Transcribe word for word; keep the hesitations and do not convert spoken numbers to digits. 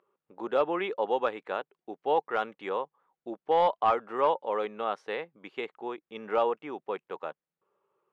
গোদাবৰী অৱবাহিকাত উপক্ৰান্তীয় উপ-আৰ্দ্ৰ অৰণ্য আছে, বিশেষকৈ ইন্দ্ৰাৱতী উপত্যকাত।